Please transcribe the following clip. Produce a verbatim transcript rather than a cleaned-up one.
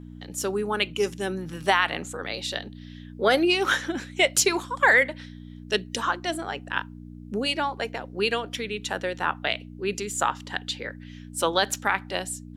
And so we want to give them that information. When you hit too hard, the dog doesn't like that. We don't like that. We don't treat each other that way. We do soft touch here. So let's practice